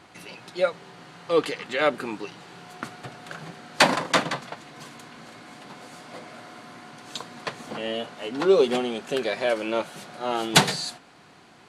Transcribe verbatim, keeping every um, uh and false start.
I think. Yep. Okay, job complete. And I really don't even think I have enough on this